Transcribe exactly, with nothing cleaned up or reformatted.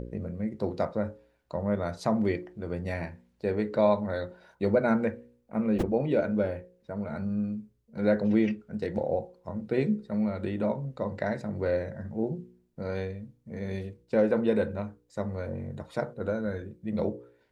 thì mình mới tụ tập thôi. Còn đây là xong việc rồi về nhà chơi với con. Rồi dù bên anh đi, anh là dù bốn giờ anh về, xong là anh, anh ra công viên anh chạy bộ khoảng tiếng, xong là đi đón con cái, xong về ăn uống rồi, rồi chơi trong gia đình thôi, xong rồi đọc sách rồi đó rồi đi ngủ.